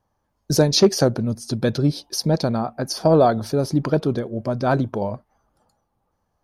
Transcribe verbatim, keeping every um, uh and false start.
Sein Schicksal benutzte Bedřich Smetana als Vorlage für das Libretto der Oper Dalibor.